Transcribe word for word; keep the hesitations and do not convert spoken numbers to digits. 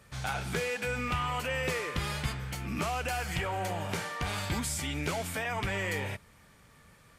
avait demandé mode avion ou sinon fermé.